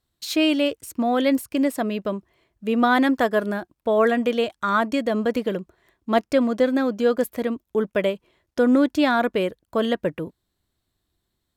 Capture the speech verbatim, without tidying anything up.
റഷ്യയിലെ സ്മോലെൻസ്കിന് സമീപം വിമാനം തകർന്ന് പോളണ്ടിലെ ആദ്യ ദമ്പതികളും മറ്റ് മുതിർന്ന ഉദ്യോഗസ്ഥരും ഉൾപ്പെടെ തൊണ്ണൂറ്റിയാറ് പേർ കൊല്ലപ്പെട്ടു.